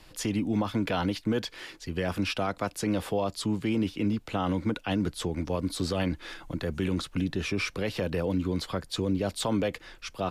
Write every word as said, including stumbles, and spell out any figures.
C D U machen gar nicht mit. Sie werfen Stark-Watzinger vor, zu wenig in die Planung mit einbezogen worden zu sein. Und der bildungspolitische Sprecher der Unionsfraktion Jat Zombeck sprach